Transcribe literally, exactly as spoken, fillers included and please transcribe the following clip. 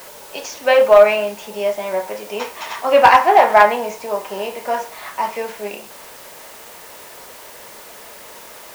it's very boring and tedious and repetitive. Okay, but I feel like running is still okay because I feel free.